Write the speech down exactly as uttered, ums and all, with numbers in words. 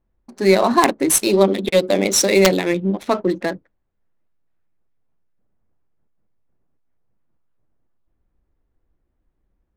estudiabas artes y bueno, yo también soy de la misma facultad.